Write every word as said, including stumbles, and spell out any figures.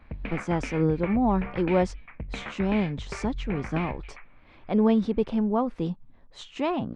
possessed a little more, it was strange such a result. And when he became wealthy, strange